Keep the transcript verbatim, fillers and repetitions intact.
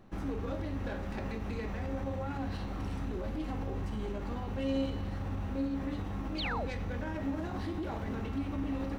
สรุปว่าเป็นแบบแผนเดือนได้เพราะว่าหรือว่าพี่ทำโอทีแล้วก็ไม่ไม่ไม่ไม่เอาเงินก็ได้เพราะว่าให้พี่ออกไปตอนนี้พี่ก็ไม่รู้จะ